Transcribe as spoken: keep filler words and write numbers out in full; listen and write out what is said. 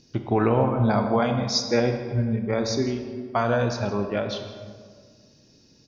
matriculó en la Wayne State University para desarrollar su